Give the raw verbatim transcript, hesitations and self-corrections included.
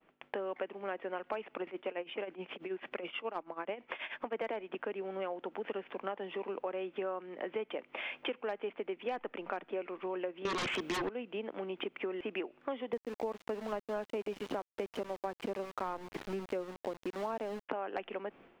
pe drumul național paisprezece la ieșirea din Sibiu spre Șura Mare, în vederea ridicării unui autobuz răsturnat în jurul orei zece. Circulația este deviată prin cartierul Vierii Sibiului din municipiul Sibiu. În județul Gorj, pe drumul național șaizeci și șapte Cernova-Cerânca, ninge în continuare, însă la kilometru